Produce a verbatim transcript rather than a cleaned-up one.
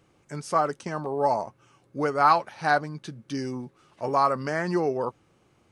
inside of Camera Raw without having to do a lot of manual work.